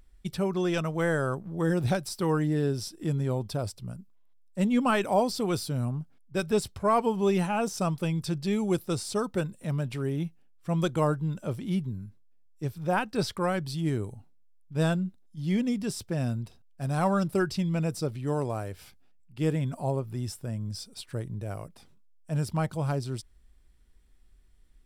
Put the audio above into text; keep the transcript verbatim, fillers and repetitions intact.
be totally unaware where that story is in the Old Testament. And you might also assume that this probably has something to do with the serpent imagery from the Garden of Eden. If that describes you, then you need to spend an hour and thirteen minutes of your life getting all of these things straightened out. And it's Michael Heiser's